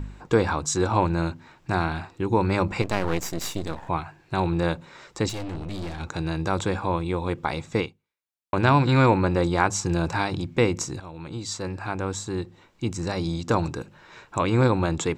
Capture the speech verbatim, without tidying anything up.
对好之后呢，那如果没有佩戴维持器的话，那我们的这些努力啊，可能到最后又会白费。哦，那因为我们的牙齿呢，它一辈子，我们一生它都是一直在移动的。好，因为我们嘴